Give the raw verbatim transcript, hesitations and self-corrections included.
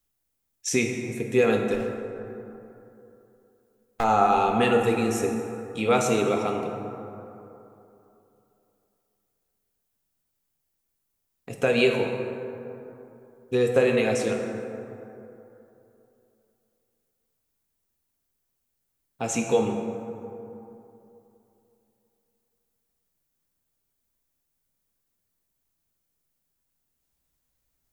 Sí, efectivamente. A menos de quince y va a seguir bajando. Está viejo, debe estar en negación. Así como.